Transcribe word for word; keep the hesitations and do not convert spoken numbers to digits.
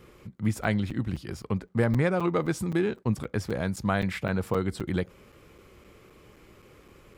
wie es eigentlich üblich ist. Und wer mehr darüber wissen will, unsere S W R eins Meilensteine-Folge zu Elektro